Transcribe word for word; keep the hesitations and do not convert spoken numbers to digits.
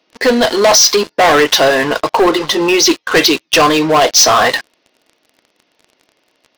lusty baritone, according to music critic Johnny Whiteside.